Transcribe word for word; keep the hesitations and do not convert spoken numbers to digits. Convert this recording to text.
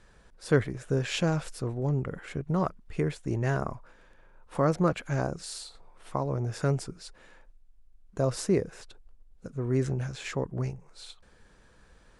Certes, the shafts of wonder should not pierce thee now, forasmuch as, following the senses, thou seest that the reason has short wings.